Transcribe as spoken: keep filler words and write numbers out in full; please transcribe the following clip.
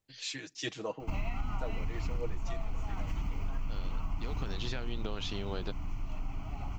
是接触到，在我这个生活里接触到非常运动的。嗯，有可能这项运动是因为的